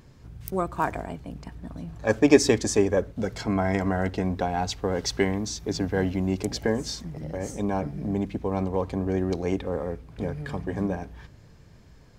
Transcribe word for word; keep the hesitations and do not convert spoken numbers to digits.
work harder, I think, definitely. I think it's safe to say that the Khmer American diaspora experience is a very unique experience, yes, right? And not mm-hmm. many people around the world can really relate or, or you know, mm-hmm. comprehend that.